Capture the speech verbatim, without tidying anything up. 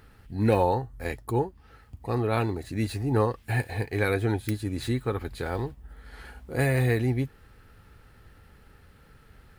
no, ecco, quando l'anima ci dice di no eh, e la ragione ci dice di sì, cosa facciamo? Eh, l'invito